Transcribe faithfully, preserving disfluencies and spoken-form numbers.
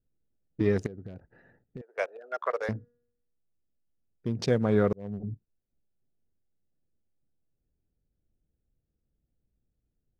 Sí, es Edgar. Edgar, ya me acordé. Pinche mayordomo.